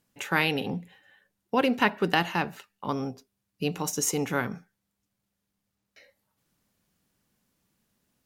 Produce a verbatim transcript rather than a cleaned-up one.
training, what impact would that have on the imposter syndrome?